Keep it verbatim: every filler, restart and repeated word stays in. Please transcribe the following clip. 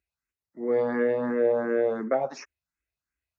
وبعد